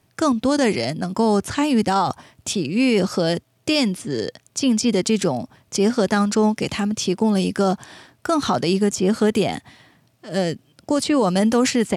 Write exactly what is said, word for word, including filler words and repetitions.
更多的人能够参与到体育和电子竞技的这种结合当中，给他们提供了一个更好的一个结合点。呃，过去我们都是在